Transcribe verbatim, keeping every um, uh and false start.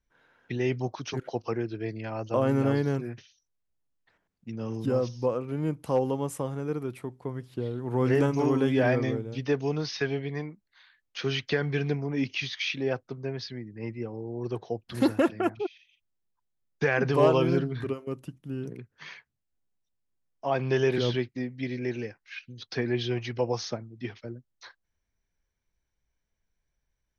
Playbook'u çok koparıyordu beni ya, adamın Aynen aynen. yazdığı. Ya İnanılmaz. Barry'nin tavlama sahneleri de çok komik ya. Ve Rolden bu role giriyor yani böyle. bir de bunun sebebinin çocukken birinin bunu iki yüz kişiyle yattım demesi miydi? Neydi ya? O orada koptum zaten ya. Derdi bu olabilir mi? Barney'nin dramatikliği. Anneleri Ya sürekli birileriyle yapmış. Bu televizyoncu babası zannediyor falan.